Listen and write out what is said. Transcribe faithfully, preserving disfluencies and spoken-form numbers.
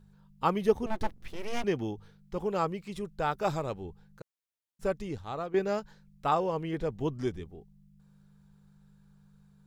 আমি যখন এটা ফিরিয়ে নেব তখন আমি কিছু টাকা হারাব, কারণ সংস্থাটি হারাবে না, তাও আমি এটা বদলে দেব।